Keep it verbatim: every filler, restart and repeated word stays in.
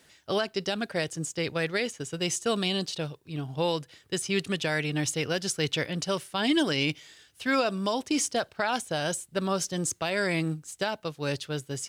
elected Democrats in statewide races. So they still managed to, you know, hold this huge majority in our state legislature until finally, through a multi-step process, the most inspiring step of which was this